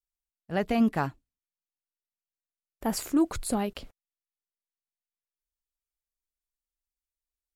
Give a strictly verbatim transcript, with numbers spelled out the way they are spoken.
Letenka. Das Flugzeug.